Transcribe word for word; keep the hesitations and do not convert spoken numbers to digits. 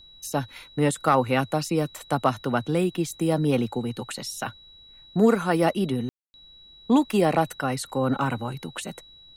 Myös kauheat asiat tapahtuvat leikisti ja mielikuvituksessa. Murha ja idyll. Lukija ratkaiskoon arvoitukset.